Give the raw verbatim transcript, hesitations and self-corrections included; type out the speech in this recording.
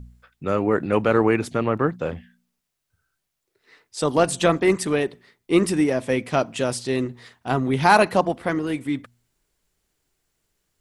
no, where, no better way to spend my birthday. So let's jump into it, into the F A Cup, Justin. Um, we had a couple Premier League v-